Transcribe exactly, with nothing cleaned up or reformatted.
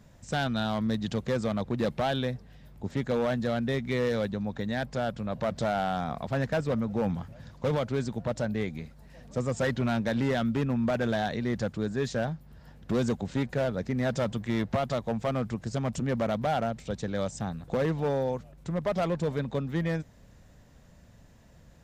sana wamejitokeza, wanakuja pale. Kufika uwanja wa ndege wa Jomo Kenyatta tunapata wafanyakazi wamegoma, kwa hivyo hatuwezi kupata ndege. Sasa sasa tunaangalia mbinu mbadala ile itatuwezesha tuweze kufika, lakini hata tukipata kwa mfano tukisema tumia barabara tutachelewa sana. Kwa hivyo tumepata a lot of inconvenience.